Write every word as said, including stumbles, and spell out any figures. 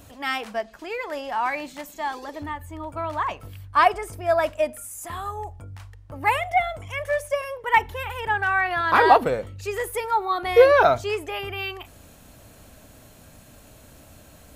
night, but clearly Ari's just uh, living that single girl life. I just feel like it's so random, interesting, but I can't hate on Ariana. I love it. She's a single woman. Yeah. She's dating.